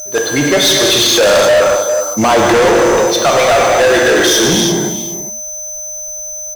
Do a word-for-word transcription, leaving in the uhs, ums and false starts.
The Tweakers, which is uh, my girl. It's coming out very, very soon.